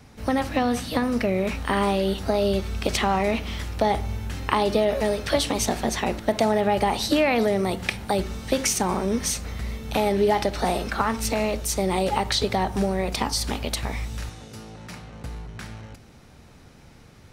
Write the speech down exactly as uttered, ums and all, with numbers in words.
Whenever I was younger, I played guitar, but I didn't really push myself as hard. But then whenever I got here, I learned like like big songs, and we got to play in concerts, and I actually got more attached to my guitar.